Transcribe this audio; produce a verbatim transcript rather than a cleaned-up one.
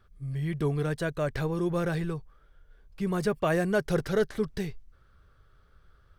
मी डोंगराच्या काठावर उभा राहिलो की माझ्या पायांना थरथरच सुटते.